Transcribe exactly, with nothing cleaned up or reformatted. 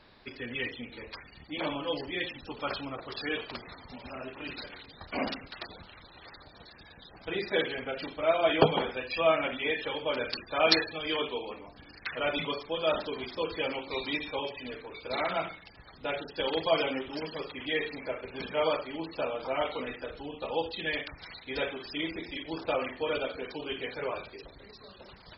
te vijećnike. Imamo novu vijećnicu, pa ćemo na početku radi prisežem. Prisežem da ću prava i obaveze člana vijeća obavljati savjesno i odgovorno radi gospodarskog i socijalnog probitka općine Podstrana, da ću se u obavljanju dužnosti vijećnika pridržavati Ustava, zakona i statuta općine i da ću štititi ustavni poredak Republike Hrvatske.